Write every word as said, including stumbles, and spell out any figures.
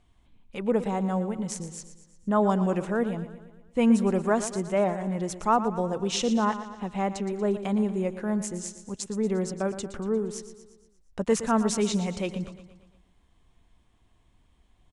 It would have had no witnesses. No one would have heard him. Things would have rested there, and it is probable that we should not have had to relate any of the occurrences which the reader is about to peruse. But this conversation had taken place.